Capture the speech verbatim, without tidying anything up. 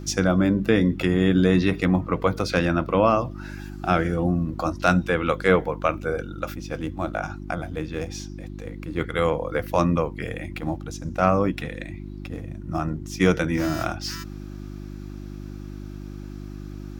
sinceramente, en que leyes que hemos propuesto se hayan aprobado. Ha habido un constante bloqueo por parte del oficialismo a, la, a las leyes este, que yo creo de fondo que, que hemos presentado y que, que no han sido tenidas